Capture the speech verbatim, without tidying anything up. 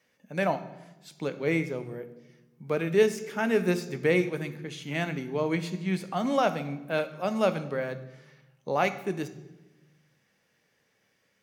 And they don't split ways over it. But it is kind of this debate within Christianity. Well, we should use unleavened, uh, unleavened bread like the